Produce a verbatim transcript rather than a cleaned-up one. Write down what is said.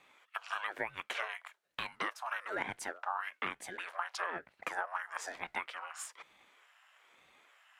and then I want your cake, and that's when I knew I had to, I had to leave my job, because I'm like, this is ridiculous.